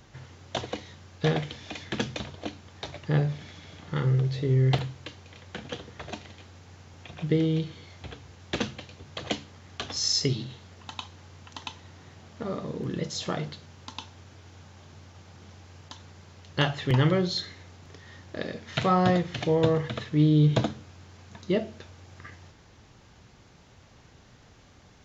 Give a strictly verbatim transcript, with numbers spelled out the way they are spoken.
f f and here b c. Oh, let's try it. Add three numbers. Uh, five, four, three. Yep.